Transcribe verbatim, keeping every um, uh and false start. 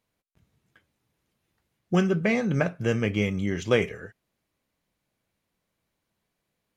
When the band met them again years later.